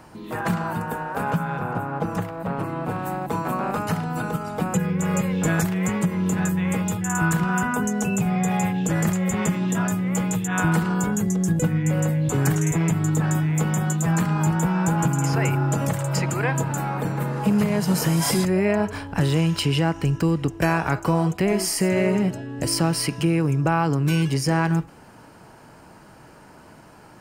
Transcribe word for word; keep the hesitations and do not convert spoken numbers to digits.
E mesmo sem se ver, a gente já tem tudo pra acontecer. É só seguir o embalo, me desarma.